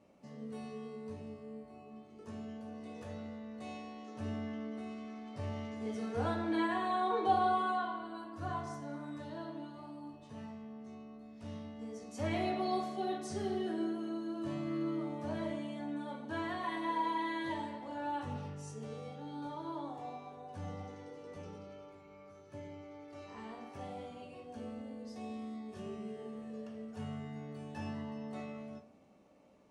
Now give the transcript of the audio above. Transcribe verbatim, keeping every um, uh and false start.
There's a rundown bar across the railroad track. There's a table for two way in the back where I sit alone. I think losing you.